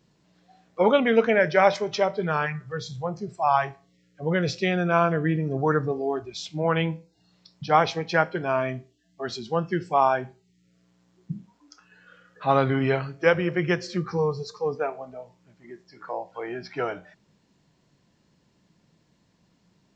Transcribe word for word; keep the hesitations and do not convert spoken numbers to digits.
But we're going to be looking at Joshua chapter nine, verses one through five. And we're going to stand in honor of reading the word of the Lord this morning. Joshua chapter nine, verses one through five. Hallelujah. Debbie, if it gets too close, let's close that window. If it gets too cold for you, it's good.